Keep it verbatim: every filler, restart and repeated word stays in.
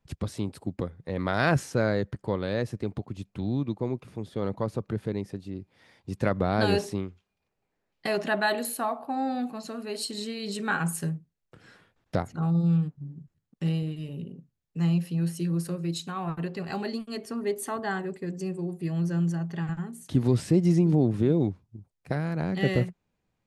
Tipo assim, desculpa, é massa, é picolé, você tem um pouco de tudo, como que funciona? Qual a sua preferência de, de Não, trabalho, eu, assim? é, eu trabalho só com, com sorvete de, de massa. Tá. São, é, né, enfim, eu sirvo o sorvete na hora. Eu tenho, é uma linha de sorvete saudável que eu desenvolvi uns anos atrás. Que você desenvolveu? Caraca, tá, É,